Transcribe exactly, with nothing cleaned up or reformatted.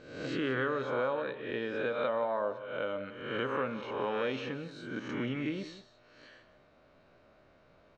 see here as well is that there are um, different relations between these.